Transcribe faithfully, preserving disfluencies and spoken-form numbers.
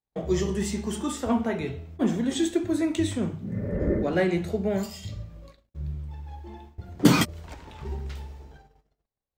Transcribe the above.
Aujourd'hui c'est couscous, ferme ta gueule. Je voulais juste te poser une question. Wallah, il est trop bon, hein.